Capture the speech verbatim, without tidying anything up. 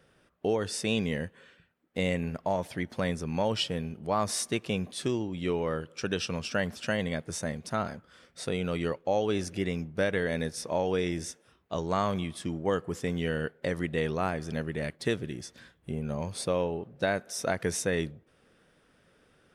or senior in all three planes of motion while sticking to your traditional strength training at the same time. So, you know, you're always getting better, and it's always allowing you to work within your everyday lives and everyday activities, you know. So that's, I could say,